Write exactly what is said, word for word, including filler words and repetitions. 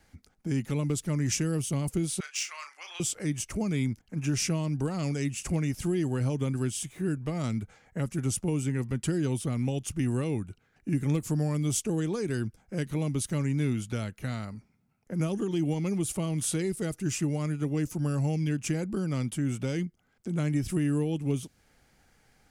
The Columbus County Sheriff's Office said Sean Willis, age twenty, and Jashawn Brown, age twenty-three, were held under a secured bond after disposing of materials on Maltsby Road. You can look for more on this story later at columbus county news dot com. An elderly woman was found safe after she wandered away from her home near Chadbourne on Tuesday. The ninety-three-year-old was